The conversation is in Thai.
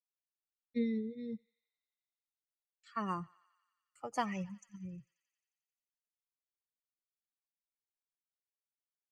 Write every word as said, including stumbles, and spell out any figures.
อืมค่ะเข้าใจๆ